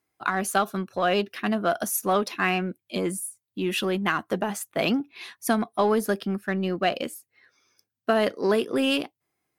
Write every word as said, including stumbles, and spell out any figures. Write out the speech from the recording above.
are self-employed, kind of a, a slow time is usually not the best thing. So I'm always looking for new ways. But lately,